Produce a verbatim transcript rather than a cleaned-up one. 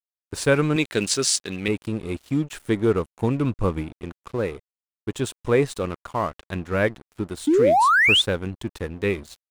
The ceremony consists in making a huge figure of Kondampavi in clay, which is placed on a cart and dragged through the streets for seven to ten days.